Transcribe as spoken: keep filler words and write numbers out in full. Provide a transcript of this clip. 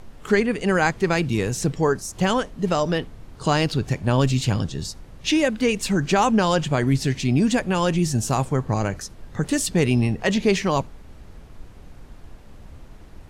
Creative Interactive Ideas supports talent development clients with technology challenges. She updates her job knowledge by researching new technologies and software products, participating in educational opportunities,